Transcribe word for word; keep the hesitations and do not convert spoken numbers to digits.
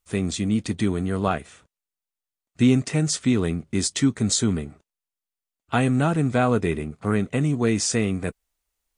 things you need to do in your life. The intense feeling is too consuming. I am not invalidating or in any way saying that